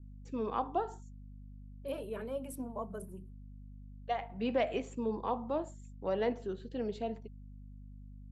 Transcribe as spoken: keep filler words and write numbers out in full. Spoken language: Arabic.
اسمه مقبص. ايه يعني ايه جسم مقبض دي؟ لا، بيبقى اسمه مقبص ولا انت تقصدي المشلتت؟